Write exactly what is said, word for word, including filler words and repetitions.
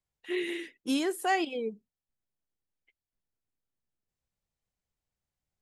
Isso aí.